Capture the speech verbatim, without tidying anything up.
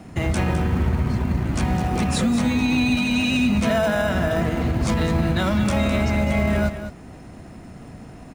Between us and a